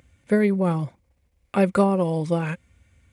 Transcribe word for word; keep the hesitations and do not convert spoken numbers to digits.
Very well. I've got all that.